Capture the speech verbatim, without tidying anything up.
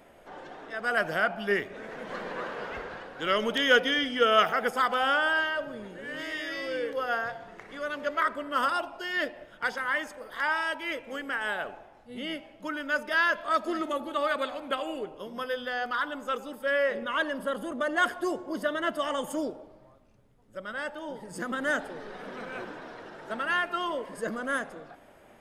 يا بلد هبله، دي العموديه دي حاجه صعبه قوي. ايوه ايوه انا مجمعكم النهارده عشان عايزكم حاجه مهمه قوي. ايه كل الناس جت؟ اه كله موجود اهو يا ابو العمده. اقول امال المعلم زرزور فين؟ المعلم زرزور بلغته وزماناته على وصول. زماناته؟ زماناته زماناته زماناته